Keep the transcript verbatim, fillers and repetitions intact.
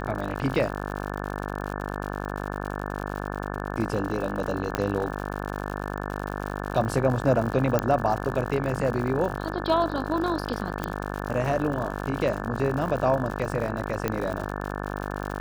रखा मैंने, ठीक है। जल्दी रंग बदल लेते हैं लोग। कम से कम उसने रंग तो नहीं बदला, बात तो करती है मेरे से अभी भी वो। हाँ तो जाओ रहो ना उसके साथ ही। रह लूँगा, ठीक है। मुझे ना बताओ मत कैसे रहना कैसे नहीं रहना।